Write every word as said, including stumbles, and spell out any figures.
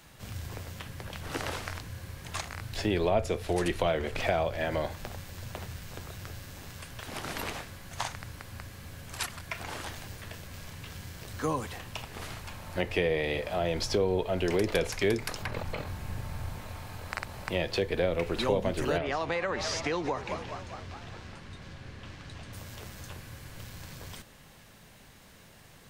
See, lots of forty-five cal ammo. Good. Okay, I am still underweight. That's good. Yeah, check it out. Over twelve hundred rounds. The elevator is still working.